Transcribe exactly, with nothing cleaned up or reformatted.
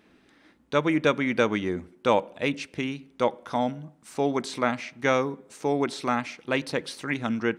www.hp.com forward slash go forward slash latex 300